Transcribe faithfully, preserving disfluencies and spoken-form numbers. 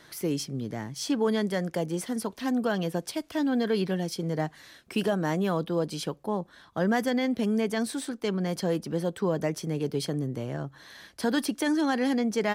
세이십니다. 십오 년 전까지 산속 탄광에서 채탄원으로 일을 하시느라 귀가 많이 어두워지셨고 얼마 전엔 백내장 수술 때문에 저희 집에서 두어 달 지내게 되셨는데요. 저도 직장 생활을 하는지라